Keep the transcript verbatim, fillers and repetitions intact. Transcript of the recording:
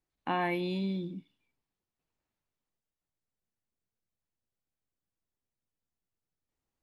Aí,